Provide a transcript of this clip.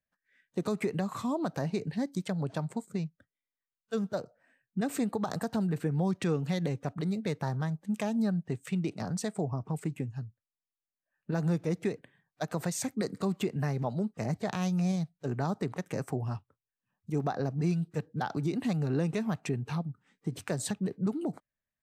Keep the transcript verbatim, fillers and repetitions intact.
Thì câu chuyện đó khó mà thể hiện hết chỉ trong một trăm phút phim. Tương tự, nếu phim của bạn có thông điệp về môi trường hay đề cập đến những đề tài mang tính cá nhân thì phim điện ảnh sẽ phù hợp hơn phim truyền hình. Là người kể chuyện, bạn cần phải xác định câu chuyện này bạn muốn kể cho ai nghe, từ đó tìm cách kể phù hợp. Dù bạn là biên kịch, đạo diễn hay người lên kế hoạch truyền thông thì chỉ cần xác định đúng mục